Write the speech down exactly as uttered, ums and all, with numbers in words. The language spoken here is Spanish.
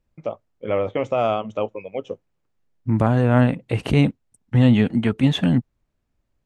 La verdad es que me está, me está gustando mucho. Vale, vale. Es que, mira, yo, yo pienso en